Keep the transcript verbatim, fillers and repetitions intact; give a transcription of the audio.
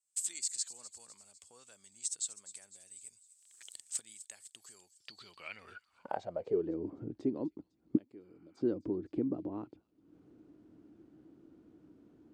flest kan skrive under på, når man har prøvet at være minister, så vil man gerne være det igen. Fordi der, du, kan jo, du kan jo gøre noget. Altså, man kan jo lave ting om. Man, kan jo, man sidder på et kæmpe apparat.